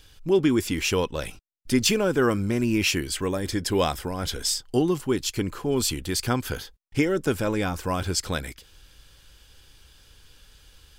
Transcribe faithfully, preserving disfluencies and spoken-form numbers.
We'll be with you shortly. Did you know there are many issues related to arthritis, all of which can cause you discomfort? Here at the Valley Arthritis Clinic,